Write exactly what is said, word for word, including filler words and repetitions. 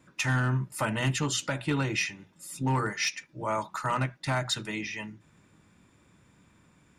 The term financial speculation flourished while chronic tax evasion